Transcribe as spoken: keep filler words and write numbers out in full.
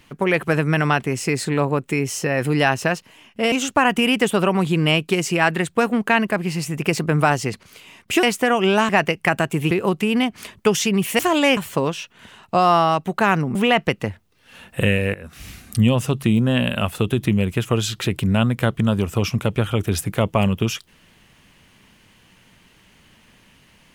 πολύ εκπαιδευμένο μάτι εσείς λόγω της δουλειάς σας. Ε, ίσως παρατηρείτε στο δρόμο γυναίκες ή άντρες που έχουν κάνει κάποιες αισθητικές επεμβάσεις. Ποιο έστερο λάγατε κατά τη δική ότι είναι το συνηθές λάθος που κάνουμε. Βλέπετε. Ε, νιώθω ότι είναι αυτό το ότι μερικές φορές ξεκινάνε κάποιοι να διορθώσουν κάποια χαρακτηριστικά πάνω τους.